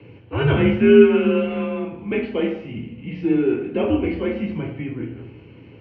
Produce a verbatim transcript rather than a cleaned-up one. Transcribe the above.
Ah, no, it's the McSpicy. It's a double McSpicy is my favourite.